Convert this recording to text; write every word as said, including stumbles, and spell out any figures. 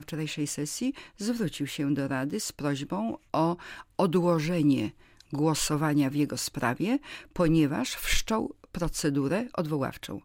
wczorajszej sesji zwrócił się do Rady z prośbą o odłożenie głosowania w jego sprawie, ponieważ wszczął procedurę odwoławczą.